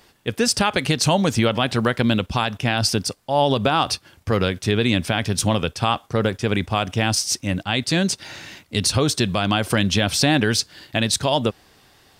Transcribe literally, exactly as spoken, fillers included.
If this topic hits home with you, I'd like to recommend a podcast that's all about productivity. In fact, it's one of the top productivity podcasts in iTunes. It's hosted by my friend Jeff Sanders, and it's called the